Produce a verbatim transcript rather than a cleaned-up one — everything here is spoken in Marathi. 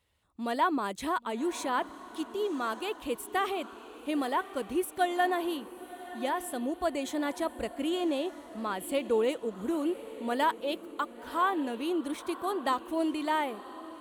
मला माझ्या आयुष्यात किती मागे खेचताहेत हे मला कधीच कळलं नाही. या समुपदेशनाच्या प्रक्रियेने माझे डोळे उघडून मला एक अख्खा नवीन दृष्टिकोन दाखवून दिलाय.